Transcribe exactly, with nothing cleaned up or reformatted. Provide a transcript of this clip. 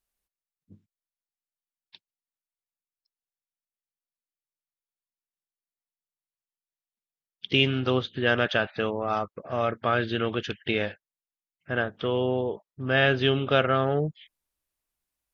तीन दोस्त जाना चाहते हो आप और पांच दिनों की छुट्टी है है ना? तो मैं अज्यूम कर रहा हूँ